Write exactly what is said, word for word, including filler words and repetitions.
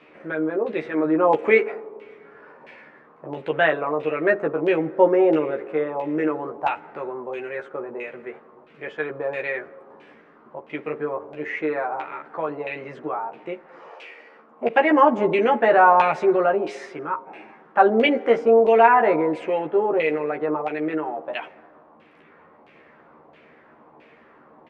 Benvenuti, siamo di nuovo qui. È molto bello, naturalmente per me un po' meno perché ho meno contatto con voi, non riesco a vedervi. Mi piacerebbe avere un po' più proprio riuscire a cogliere gli sguardi. E parliamo oggi di un'opera singolarissima, talmente singolare che il suo autore non la chiamava nemmeno opera.